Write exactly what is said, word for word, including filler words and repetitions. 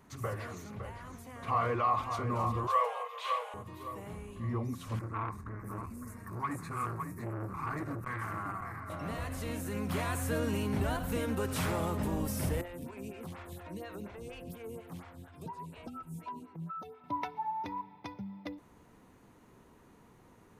Special. Teil achtzehn on the road. Die Jungs von den Afghanen. Heute in Heidelberg. Matches and gasoline, nothing but trouble. Said we never make it. But you ain't seen.